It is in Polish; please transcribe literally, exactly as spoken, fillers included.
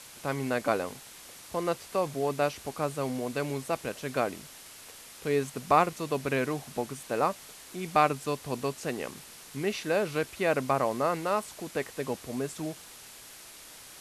Tami na galę. Ponadto włodarz pokazał młodemu zaplecze gali. To jest bardzo dobry ruch Boxdela i bardzo to doceniam. Myślę, że P R Barona na skutek tego pomysłu